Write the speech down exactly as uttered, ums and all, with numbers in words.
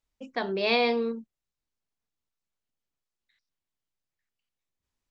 También.